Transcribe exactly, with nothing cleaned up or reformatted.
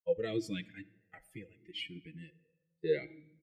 Oh, but I was like, I, I feel like this should have been it. Yeah.